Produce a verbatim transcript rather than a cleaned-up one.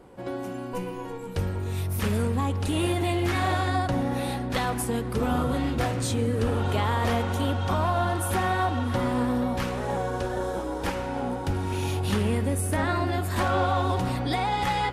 Feel like giving up, doubts are growing, but you gotta keep on somehow. Hear the sound of hope. Let